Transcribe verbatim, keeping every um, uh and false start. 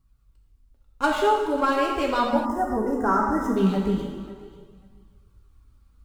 અશોક કુમારે તેમાં મુખ્ય ભૂમિકા ભજવી હતી.